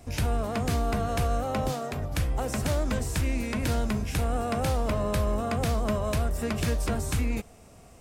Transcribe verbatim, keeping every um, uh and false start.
از همه سیرم کرد فکرت